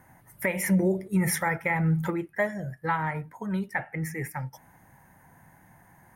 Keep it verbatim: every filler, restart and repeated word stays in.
เฟซบุ๊ก อินสตาแกรม ทวิตเตอร์ ไลน์ พวกนี้จัดเป็นสื่อสังคม